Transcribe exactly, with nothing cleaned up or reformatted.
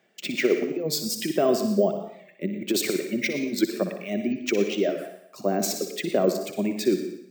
teacher at Wingo since two thousand one, and you just heard intro music from Andy Georgiev, class of two thousand twenty-two.